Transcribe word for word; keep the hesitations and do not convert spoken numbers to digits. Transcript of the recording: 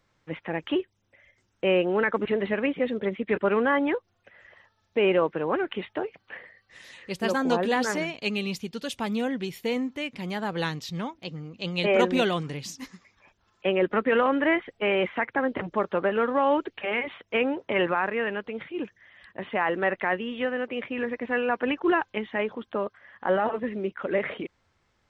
de estar aquí, en una comisión de servicios, en principio por un año, pero, pero bueno, aquí estoy. Estás dando clase una... en el Instituto Español Vicente Cañada Blanch, ¿no? En, en el en, propio Londres. En el propio Londres, eh, exactamente en Portobello Road, que es en el barrio de Notting Hill. O sea, el mercadillo de Notting Hill, ese que sale en la película, es ahí justo al lado de mi colegio.